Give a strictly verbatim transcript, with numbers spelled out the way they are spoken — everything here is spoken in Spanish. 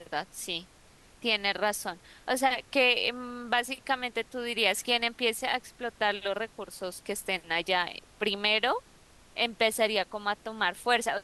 verdad, sí. Tienes razón. O sea, que mm, básicamente tú dirías, quien empiece a explotar los recursos que estén allá, eh, primero empezaría como a tomar fuerza.